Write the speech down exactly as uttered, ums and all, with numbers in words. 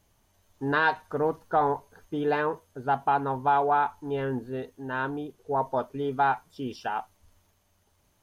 "Na krótką chwilę zapanowała między nami kłopotliwa cisza."